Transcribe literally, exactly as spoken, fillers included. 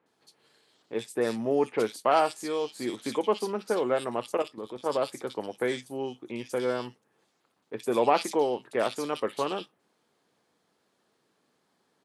Este, mucho espacio. Si, si compras un celular nomás para las cosas básicas como Facebook, Instagram, este, lo básico que hace una persona,